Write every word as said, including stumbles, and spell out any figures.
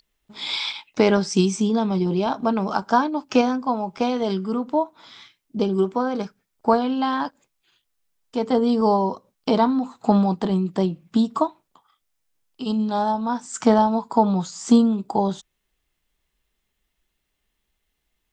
Pero sí, sí, la mayoría, bueno, acá nos quedan como que del grupo, del grupo de la escuela, ¿qué te digo? Éramos como treinta y pico y nada más quedamos como cinco.